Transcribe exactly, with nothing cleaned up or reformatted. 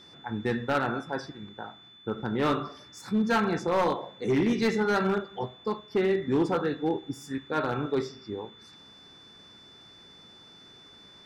안 된다라는 사실입니다. 그렇다면 삼 장에서 엘리 제사장은 어떻게 묘사되고 있을까라는 것이지요.